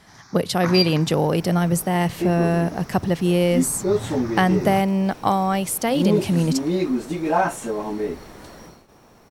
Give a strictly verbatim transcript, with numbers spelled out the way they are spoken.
which I really enjoyed, and I was there for a couple of years, and then I stayed in community.